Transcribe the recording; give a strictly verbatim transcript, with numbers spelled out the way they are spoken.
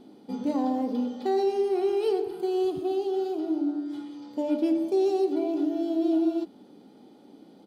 प्यार करते हैं करते रहे।